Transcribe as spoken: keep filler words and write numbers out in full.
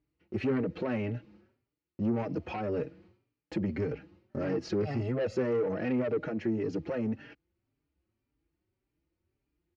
if you're in a plane, you want the pilot to be good, right? So if the U S A or any other country is a plane,